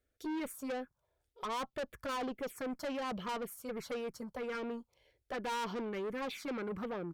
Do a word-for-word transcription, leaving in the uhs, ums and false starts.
कियस्य आपत्कालिकसञ्चयाभावस्य विषये चिन्तयामि तदाहं नैराश्यम् अनुभवामि।